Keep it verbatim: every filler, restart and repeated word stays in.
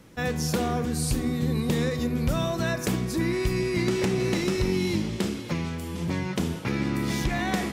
Nights are receding, yeah, you know that's the deal.